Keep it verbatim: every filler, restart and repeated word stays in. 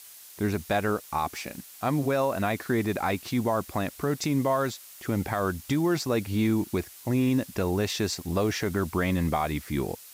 there's a better option. I'm Will, and I created I Q Bar plant protein bars to empower doers like you with clean, delicious, low-sugar brain and body fuel.